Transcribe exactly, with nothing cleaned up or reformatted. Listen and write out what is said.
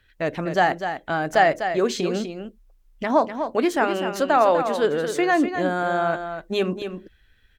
呃，他们在呃在游行，然后我就想知道，就是虽然呃你你